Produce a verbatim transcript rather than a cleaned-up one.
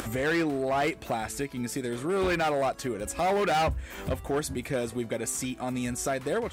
Very light plastic. You can see there's really not a lot to it. It's hollowed out, of course, because we've got a seat on the inside there, which